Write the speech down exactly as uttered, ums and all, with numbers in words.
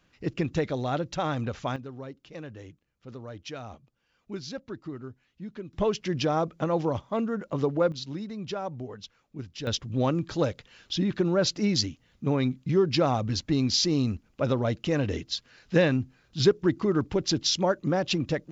It can take a lot of time to find the right candidate for the right job. With ZipRecruiter, you can post your job on over one hundred of the web's leading job boards with just one click, so you can rest easy knowing your job is being seen by the right candidates. Then, ZipRecruiter puts its smart matching technology